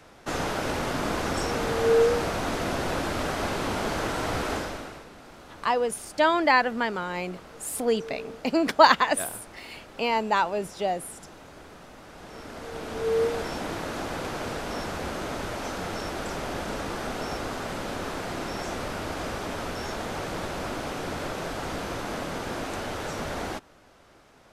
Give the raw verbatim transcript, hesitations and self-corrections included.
I was stoned out of my mind, sleeping in class. Yeah. And that was just...